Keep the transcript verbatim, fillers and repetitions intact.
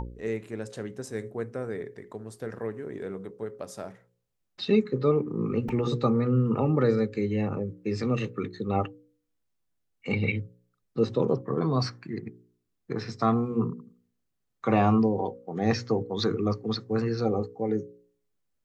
eh, que las chavitas se den cuenta de, de cómo está el rollo y de lo que puede pasar. Sí, que todo, incluso también hombres de que ya empiecen a reflexionar, eh, pues todos los problemas que, que se están creando con esto, conse- las consecuencias a las cuales